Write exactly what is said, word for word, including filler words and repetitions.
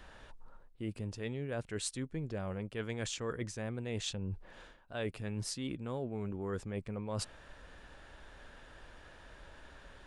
He continued after stooping down and giving a short examination. I can see no wound worth making a muss.